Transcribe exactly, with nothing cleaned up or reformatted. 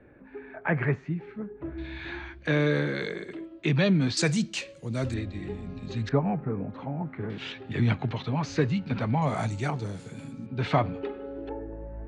agressif euh, et même sadique. On a des, des, des exemples montrant qu'il y a eu un comportement sadique, notamment à l'égard de, de femmes.